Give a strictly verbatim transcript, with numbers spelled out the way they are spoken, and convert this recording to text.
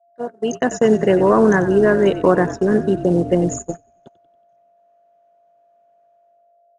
Rita se entregó a una vida de oración y penitencia.